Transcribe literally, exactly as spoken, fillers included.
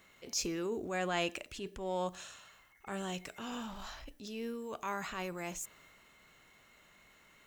too, where like people are like, oh, you are high risk.